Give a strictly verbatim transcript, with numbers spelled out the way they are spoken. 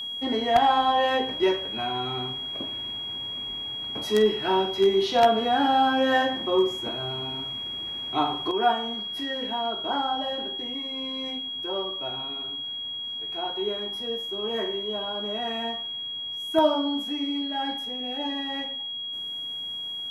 နေရတဲ့ယတနာချေဟာချေရှာမရတဲ့ပု္ပ္ပာအာကိုယ်တိုင်ချေဟာဘာလဲမသိတော့ပါတခါတည်းချစ်ဆိုတဲ့နေရာနဲ့ဆုံးစီလိုက်ချင်တယ်